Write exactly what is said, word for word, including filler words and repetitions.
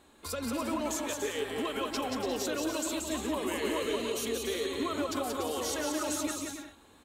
nueve uno siete, nueve ocho uno, cero uno siete nueve, nueve uno siete, nueve ocho uno, cero uno siete.